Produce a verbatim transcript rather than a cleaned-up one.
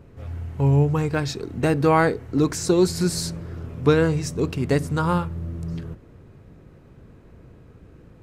Oh my gosh, that door looks so sus, but he's okay. That's not